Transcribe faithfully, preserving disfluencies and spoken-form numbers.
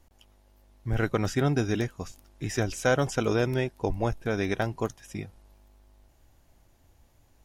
me reconocieron desde lejos, y se alzaron saludándome con muestra de gran cortesía.